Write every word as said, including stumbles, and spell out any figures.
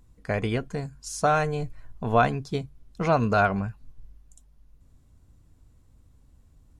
Кареты, сани, ваньки, жандармы.